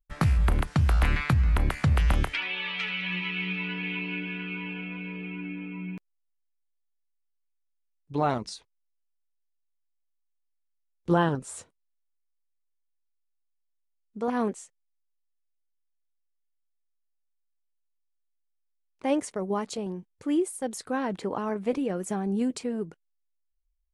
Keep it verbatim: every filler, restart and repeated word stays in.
Blounce. Blounce. Blounce. Thanks for watching. Please subscribe to our videos on YouTube.